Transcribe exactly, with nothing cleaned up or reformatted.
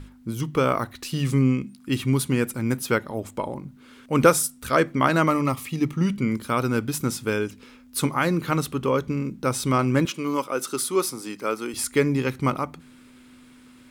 super aktiven, ich muss mir jetzt ein Netzwerk aufbauen. Und das treibt meiner Meinung nach viele Blüten, gerade in der Businesswelt. Zum einen kann es bedeuten, dass man Menschen nur noch als Ressourcen sieht. Also ich scanne direkt mal ab,